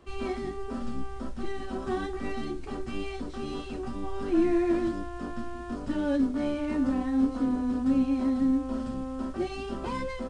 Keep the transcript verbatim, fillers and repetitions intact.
two hundred Comanche warriors stood their ground to win. The enemy